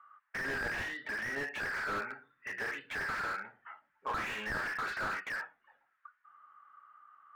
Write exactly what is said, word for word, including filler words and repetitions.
Elle est la fille de Lynette Jackson et David Jackson, originaires du Costa Rica.